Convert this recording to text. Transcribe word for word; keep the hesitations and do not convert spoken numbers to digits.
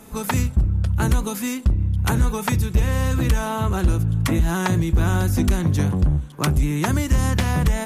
Go fit, I no go fit, I no go fit today without my love. Behind me, pass the ganja. What do you hear me there, there, there?